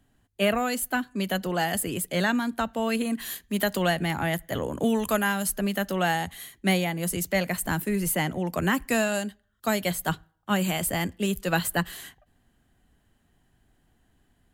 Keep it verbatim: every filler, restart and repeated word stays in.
eroista, mitä tulee siis elämäntapoihin, mitä tulee meidän ajatteluun ulkonäöstä, mitä tulee meidän jo siis pelkästään fyysiseen ulkonäköön, kaikesta aiheeseen liittyvästä.